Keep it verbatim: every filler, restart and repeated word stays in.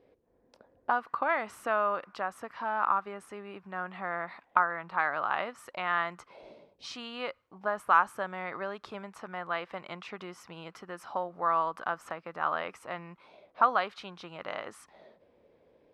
Of course. So Jessica, obviously, we've known her our entire lives, and she, this last summer, it really came into my life and introduced me to this whole world of psychedelics and how life-changing it is.